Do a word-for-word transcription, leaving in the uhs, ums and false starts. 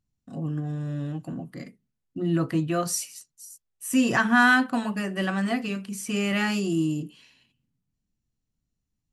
o no, como que lo que yo sí, sí, ajá, como que de la manera que yo quisiera y